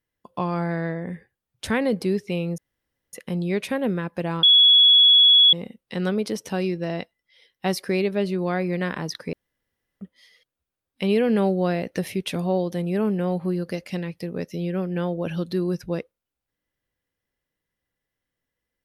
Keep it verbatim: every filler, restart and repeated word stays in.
are trying to do things and you're trying to map it out. And let me just tell you that as creative as you are, you're not as creative. And you don't know what the future holds, and you don't know who you'll get connected with, and you don't know what he'll do with what